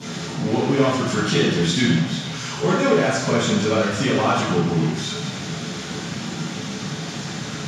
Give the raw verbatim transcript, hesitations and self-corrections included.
what we offered for kids or students. Or they would ask questions about our theological beliefs.